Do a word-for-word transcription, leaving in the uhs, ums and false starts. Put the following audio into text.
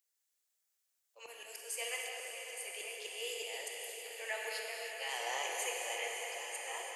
Como lo socialmente correcto sería que ellas tuvieran una mochila cargada y se quedaran en su casa